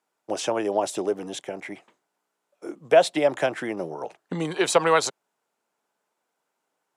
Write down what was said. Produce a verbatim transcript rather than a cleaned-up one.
with somebody that wants to live in this country. Best damn country in the world. I mean, if somebody wants to